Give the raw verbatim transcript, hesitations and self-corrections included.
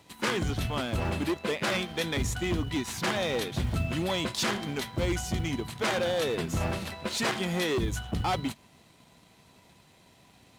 Friends are fun, but if they ain't, then they still get smashed. You ain't cute in the face, you need a fat ass. Chicken heads, I be